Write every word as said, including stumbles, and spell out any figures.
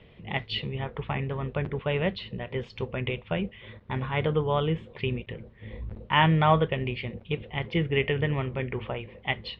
H, we have to find the one point two five H, that is two point eight five, and height of the wall is three meter. And now the condition, if H is greater than one point two five H,